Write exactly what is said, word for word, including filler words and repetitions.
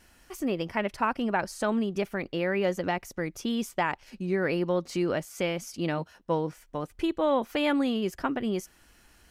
Fascinating, kind of talking about so many different areas of expertise that you're able to assist, you know, both both people, families, companies.